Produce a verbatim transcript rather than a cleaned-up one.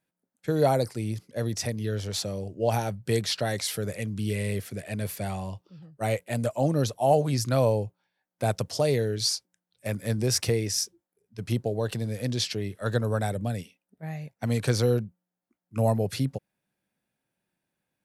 periodically, every ten years or so, we'll have big strikes for the N B A, for the N F L, mm-hmm. right? And the owners always know that the players, and in this case, the people working in the industry, are going to run out of money. Right. I mean, because they're normal people.